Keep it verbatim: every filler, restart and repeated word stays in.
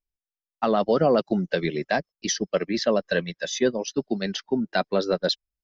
Elabora la comptabilitat i supervisa la tramitació dels documents comptables de despesa.